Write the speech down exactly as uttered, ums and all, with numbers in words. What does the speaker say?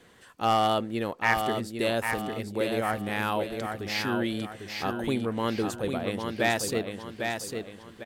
Um, you know, after his um, death know, after and, his and where death they are now, they are the Shuri, uh, Queen Ramonda is played by Angela Bassett.